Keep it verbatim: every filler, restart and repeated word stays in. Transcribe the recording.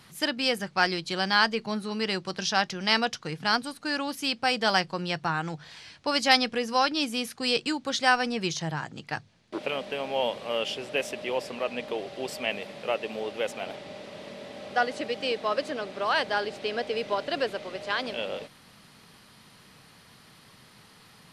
Srbije, zahvaljujući Lenadi, konzumiraju potrošači u Nemačkoj, Francuskoj, Rusiji pa i dalekom Japanu. Povećanje proizvodnje iziskuje i upošljavanje više radnika. Trenutno imamo šezdeset osam radnika u smeni, radimo u dve smene. Da li će biti povećanog broja, da li ćete imati vi potrebe za povećanjem?